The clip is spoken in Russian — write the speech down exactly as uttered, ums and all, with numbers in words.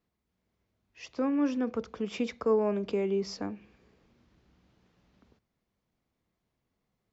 что можно подключить к колонке алиса